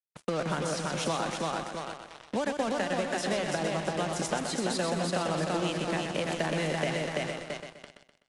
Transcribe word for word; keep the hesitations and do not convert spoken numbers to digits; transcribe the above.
förhandsförslag. Vår reporter Rebecka Svedberg var på plats i Stadshuset och hon talade med politiker efter mötet.